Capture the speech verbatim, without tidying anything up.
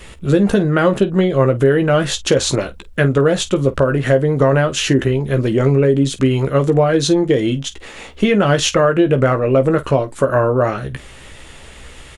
Linton mounted me on a very nice chestnut, and the rest of the party having gone out shooting, and the young ladies being otherwise engaged, he and I started about eleven o'clock for our ride.